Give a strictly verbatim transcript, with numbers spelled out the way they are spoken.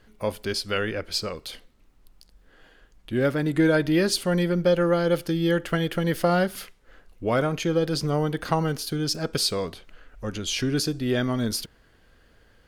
of this very episode. Do you have any good ideas for an even better ride of the year twenty twenty-five? Why don't you let us know in the comments to this episode, or just shoot us a D M on Instagram.